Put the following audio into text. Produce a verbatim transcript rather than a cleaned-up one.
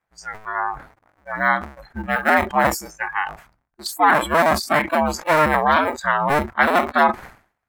So uh, they're, they're great places to have. As far as real estate goes in and around town, I looked up